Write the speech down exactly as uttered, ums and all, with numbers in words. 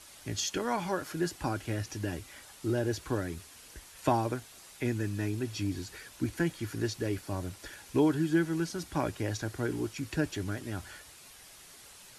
and stir our heart for this podcast today. Let us pray. Father, in the name of Jesus, we thank you for this day, Father. Lord, who's ever listens to this podcast, I pray, Lord, you touch him right now.